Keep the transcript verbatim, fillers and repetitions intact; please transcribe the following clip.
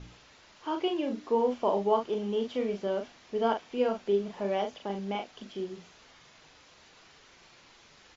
How can you go for a walk in a nature reserve without fear of being harassed by macaques?